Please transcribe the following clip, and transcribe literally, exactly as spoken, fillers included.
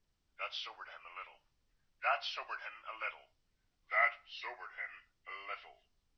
That sobered him a little. That sobered him a little. That sobered him a little.